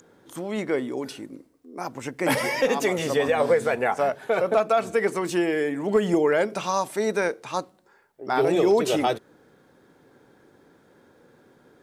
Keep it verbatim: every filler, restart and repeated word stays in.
租一个游艇，那不是更简单吗？经济学家会算账。但但是这个东西，如果有人他非得他买了游艇。